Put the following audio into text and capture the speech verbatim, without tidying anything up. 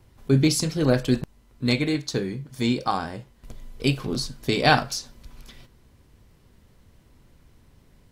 we'd be simply left with negative two Vi equals Vout.